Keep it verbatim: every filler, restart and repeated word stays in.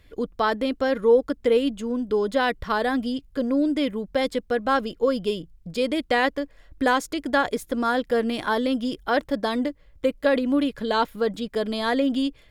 उत्पादें पर रोक त्रेई जून दो ज्हार ठारां गी कनून दे रूपै च प्रभावी होई गेई, जेह्‌दे तैह्त प्लास्टिक दा इस्तेमाल करने आह्‌लें गी अर्थदंड ते घड़ी मुड़ी खलाफवर्जी करने आह्‌लें गी